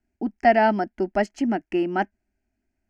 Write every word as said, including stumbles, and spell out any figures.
ಉತ್ತರ ಮತ್ತು ಪಶ್ಚಿಮಕ್ಕೆ